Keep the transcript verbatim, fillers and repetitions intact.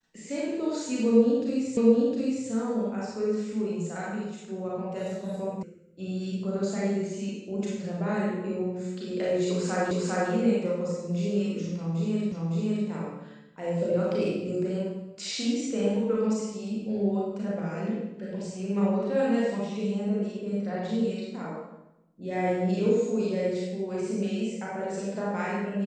Sempre que eu sigo a minha intuição minha intuição, as coisas fluem, sabe, tipo, acontece conforme e quando eu saí desse último trabalho, eu fiquei aí eu saí eu saí, né, então eu consegui um dinheiro, juntar um dinheiro um dinheiro e tal. Aí eu falei: "Ok, eu tenho X tempo pra eu conseguir um outro trabalho, pra conseguir uma outra, né, fonte de renda ali, pra entrar dinheiro e tal". E aí eu fui, e aí, tipo, esse mês apareceu um trabalho pra mim